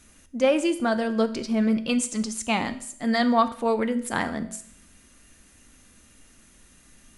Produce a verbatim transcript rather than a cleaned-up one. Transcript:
Daisy's mother looked at him in instant askance, and then walked forward in silence.